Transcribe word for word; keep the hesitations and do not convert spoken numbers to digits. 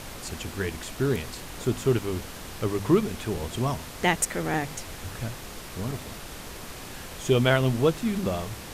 such a great experience. So it's sort of a, a recruitment tool as well. That's correct. Okay, wonderful. So Marilyn, what do you love